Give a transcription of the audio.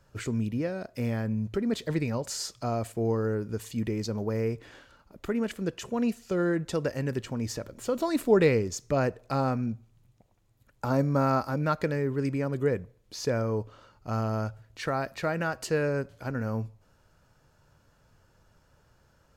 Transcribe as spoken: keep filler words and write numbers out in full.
social media and pretty much everything else uh, for the few days I'm away, uh, pretty much from the twenty-third till the end of the twenty-seventh. So it's only four days, but um, I'm uh, I'm not going to really be on the grid. So uh, try try not to, I don't know,